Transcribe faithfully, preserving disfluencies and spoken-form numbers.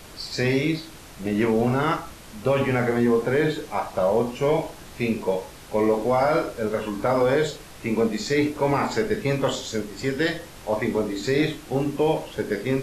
seis, me llevo una, dos y una que me llevo tres, hasta ocho, cinco. Con lo cual el resultado es cincuenta y seis coma setecientos sesenta y siete o cincuenta y seis punto setecientos